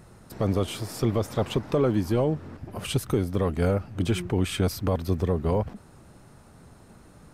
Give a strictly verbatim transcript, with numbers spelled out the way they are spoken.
Spędzać Sylwestra przed telewizją, wszystko jest drogie, gdzieś pójść jest bardzo drogo.